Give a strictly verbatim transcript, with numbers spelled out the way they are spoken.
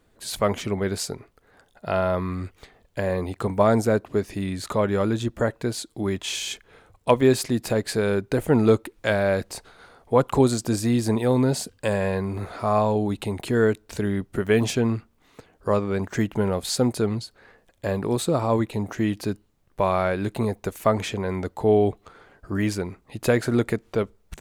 just functional medicine. Um, and he combines that with his cardiology practice, which obviously takes a different look at what causes disease and illness and how we can cure it through prevention rather than treatment of symptoms, and also how we can treat it by looking at the function and the core reason. He takes a look at the